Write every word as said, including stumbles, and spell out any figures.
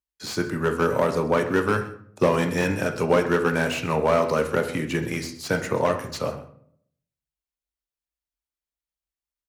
Mississippi River are the White River, flowing in at the White River National Wildlife Refuge in east central Arkansas.